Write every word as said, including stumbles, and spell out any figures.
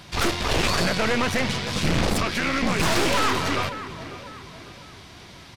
侮れません。避けられまい。